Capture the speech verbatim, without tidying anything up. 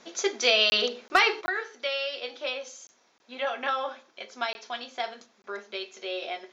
Today, my birthday, in case you don't know, it's my twenty-seventh birthday today, and